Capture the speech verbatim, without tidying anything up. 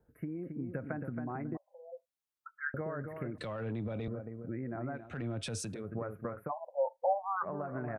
team, defensive-minded guards can't guard anybody. You know, that pretty much has to do with Westbrook. So over eleven and a half.